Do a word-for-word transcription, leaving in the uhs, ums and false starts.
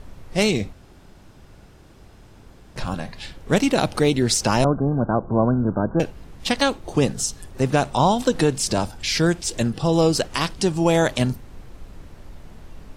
Hey. Conic, ready to upgrade your style game without blowing your budget? Check out Quince. They've got all the good stuff, shirts and polos, activewear, and